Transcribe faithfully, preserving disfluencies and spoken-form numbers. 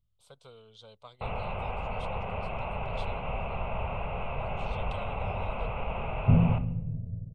En fait, euh, j'avais pas regardé avant, je me suis rendu compte que c'était mon perché. Donc j'ai carrément